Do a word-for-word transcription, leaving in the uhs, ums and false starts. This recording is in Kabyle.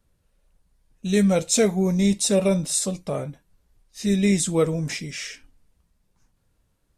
Lemmer d taguni yettarran d sselṭan, tili yezwar umcic.